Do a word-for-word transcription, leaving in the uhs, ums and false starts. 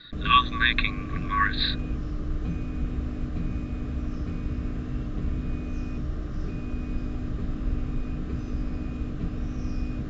Love making, Morris.